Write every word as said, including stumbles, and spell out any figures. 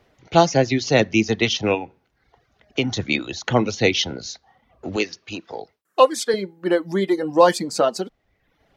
Plus, as you said, these additional interviews, conversations with people. Obviously, you know, reading and writing science,